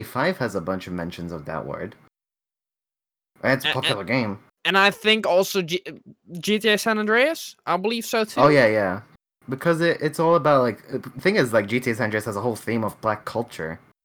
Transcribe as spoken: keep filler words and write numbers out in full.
five has a bunch of mentions of that word. It's a popular and, game. And I think also G- GTA San Andreas? I believe so too. Oh, yeah, yeah. Because it, it's all about, like, the thing is, like, G T A San Andreas has a whole theme of black culture.